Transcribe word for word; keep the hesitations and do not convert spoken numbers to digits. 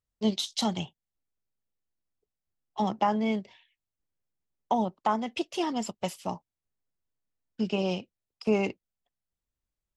추천해. 어, 나는, 어, 나는 피티 하면서 뺐어. 그게, 그,